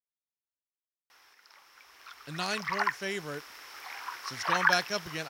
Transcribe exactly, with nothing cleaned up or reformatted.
A nine-point favorite. So it's going back up again.